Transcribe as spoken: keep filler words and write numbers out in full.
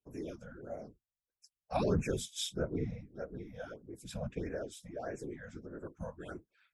the other uh, ologists that we that we uh, we facilitate as the eyes and ears of the river program.